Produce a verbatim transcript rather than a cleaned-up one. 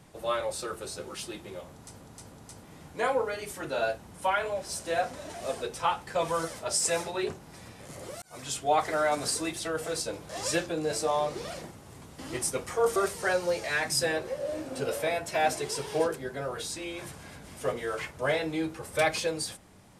a vinyl surface that we're sleeping on. Now we're ready for the final step of the top cover assembly. I'm just walking around the sleep surface and zipping this on. It's the perfect friendly accent to the fantastic support you're going to receive from your brand new Perfections.